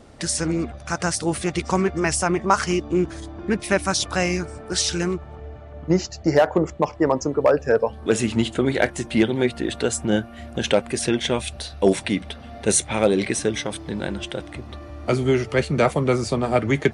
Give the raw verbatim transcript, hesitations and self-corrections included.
Das ist eine Katastrophe. Die kommen mit Messer, mit Macheten, mit Pfefferspray. Das ist schlimm. Nicht die Herkunft macht jemand zum Gewalttäter. Was ich nicht für mich akzeptieren möchte, ist, dass eine, eine Stadtgesellschaft aufgibt. Dass es Parallelgesellschaften in einer Stadt gibt. Also wir sprechen davon, dass es so eine Art Wicked